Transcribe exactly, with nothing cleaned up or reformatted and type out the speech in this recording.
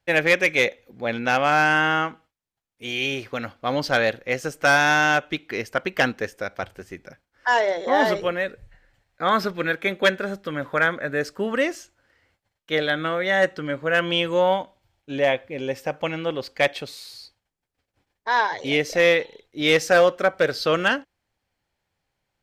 Mira, fíjate que, bueno, andaba. Y bueno, vamos a ver. Esta está, pic- está picante, esta partecita. Ay, ay, Vamos a ay. poner. Vamos a poner que encuentras a tu mejor am- descubres que la novia de tu mejor amigo le, a- le está poniendo los cachos. Ay, Y ay, ay. ese, y esa otra persona